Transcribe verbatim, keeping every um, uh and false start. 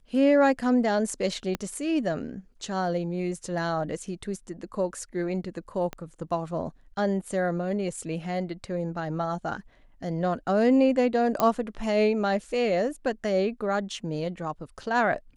Here I come down specially to see them, Charlie mused aloud as he twisted the corkscrew into the cork of the bottle, unceremoniously handed to him by Martha. And not only they don't offer to pay my fares, but they grudge me a drop of claret.